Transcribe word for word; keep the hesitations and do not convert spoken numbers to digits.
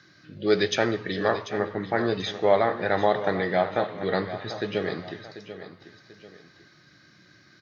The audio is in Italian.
Due decenni prima, una compagna di scuola era morta annegata durante i festeggiamenti.